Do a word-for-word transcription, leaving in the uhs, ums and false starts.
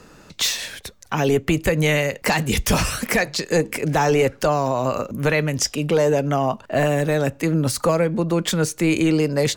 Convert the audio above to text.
Ali je pitanje kad je to, kad, da li je to vremenski gledano e, relativno skoroj budućnosti ili nešto